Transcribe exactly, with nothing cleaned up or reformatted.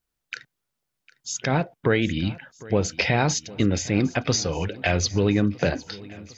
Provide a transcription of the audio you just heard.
Scott Brady was cast in the same episode as William Bent.